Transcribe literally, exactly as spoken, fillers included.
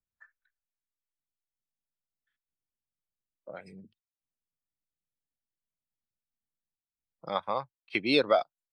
أيوه. أها، كبير بقى.